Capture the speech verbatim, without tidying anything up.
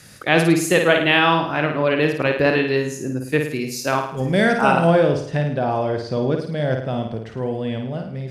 as we sit right now, I don't know what it is, but I bet it is in the fifties. So well, Marathon uh, oil is ten dollars. So what's Marathon Petroleum? Let me